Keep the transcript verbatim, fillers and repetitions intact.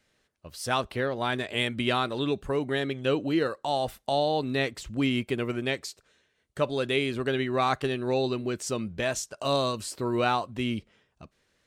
of South Carolina and beyond. A little programming note, we are off all next week, and over the next couple of days, we're going to be rocking and rolling with some best ofs throughout the